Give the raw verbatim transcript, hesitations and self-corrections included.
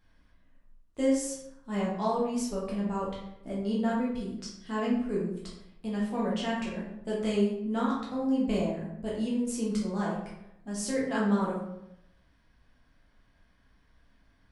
This I have already spoken about, and need not repeat, having proved, in a former chapter, that they not only bear, but even seem to like, a certain amount of